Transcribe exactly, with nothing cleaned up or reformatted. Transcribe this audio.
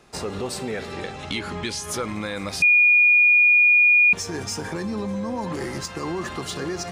До смерти. Их бесценное наследие сохранило многое из того, что в советском